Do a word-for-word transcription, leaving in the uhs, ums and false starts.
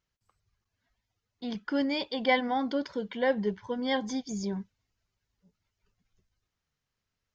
Il connaît également d'autres clubs de première division.